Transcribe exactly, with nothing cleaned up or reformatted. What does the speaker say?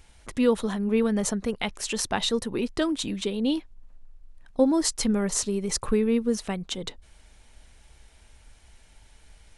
to be awful hungry when there's something extra special to eat, don't you, Janie? Almost timorously this query was ventured.